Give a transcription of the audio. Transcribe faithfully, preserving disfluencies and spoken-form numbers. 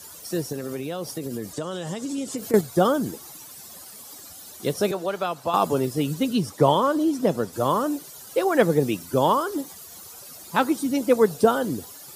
and everybody else thinking they're done. And how can you think they're done? It's like, what about Bob when he said, you think he's gone? He's never gone. They were never going to be gone. How could you think they were done?